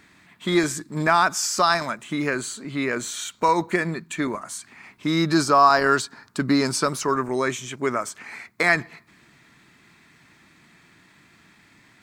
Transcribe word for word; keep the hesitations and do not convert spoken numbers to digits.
He is not silent. He has, he has spoken to us. He desires to be in some sort of relationship with us. And